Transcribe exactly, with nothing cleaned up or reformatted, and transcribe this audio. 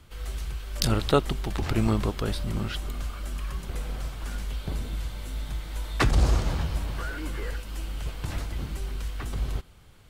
Арта тупо по прямой попасть не может.